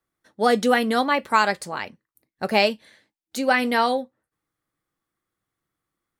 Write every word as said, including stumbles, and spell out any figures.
Well, do I know my product line? Okay. Do I know